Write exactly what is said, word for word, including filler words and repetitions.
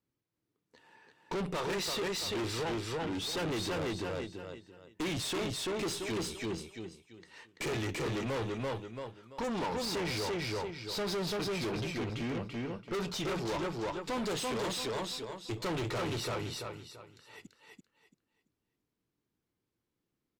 comparaissent devant le Sanhédrin, et ils sont, ils sont questionnés. Quel est le demande, comment ces gens, sans instruction ni culture, peuvent-ils avoir tant d'assurance et tant de charisme?